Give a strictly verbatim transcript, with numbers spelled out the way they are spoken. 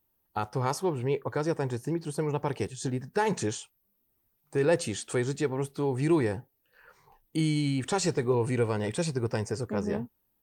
A to hasło brzmi: okazja tańczyć z tymi, którzy są już na parkiecie. Czyli ty tańczysz, ty lecisz, twoje życie po prostu wiruje. I w czasie tego wirowania, i w czasie tego tańca jest okazja. Mhm.